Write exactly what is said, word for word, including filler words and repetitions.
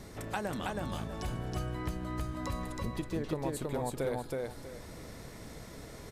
À la main. À la main. Une petite télécommande supplémentaire.